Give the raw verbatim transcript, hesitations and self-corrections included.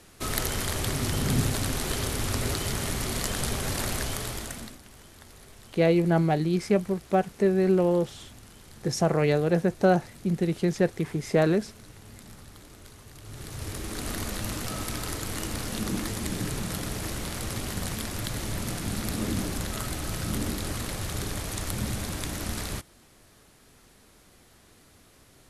que hay una malicia por parte de los desarrolladores de estas inteligencias artificiales.